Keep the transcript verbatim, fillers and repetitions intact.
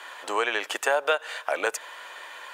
دول للكتابة التي